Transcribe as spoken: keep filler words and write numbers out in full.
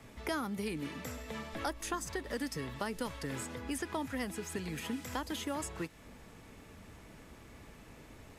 Kamdhenu, a trusted additive by doctors, is a comprehensive solution that assures quick